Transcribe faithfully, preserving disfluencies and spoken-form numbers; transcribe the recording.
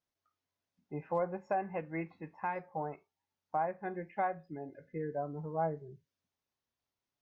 Before the sun had reached its high point, five hundred tribesmen appeared on the horizon.